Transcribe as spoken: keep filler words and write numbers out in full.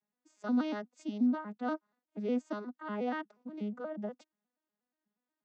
समय चीनबाट रेशम आयात हुने गर्दछ।